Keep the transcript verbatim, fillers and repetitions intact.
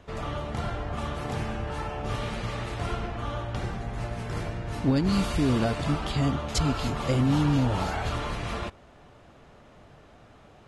When you feel like you can't take it anymore,